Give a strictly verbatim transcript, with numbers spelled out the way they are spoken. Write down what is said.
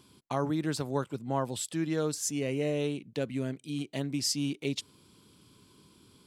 Our readers have worked with Marvel Studios, C A A, W M E, N B C, H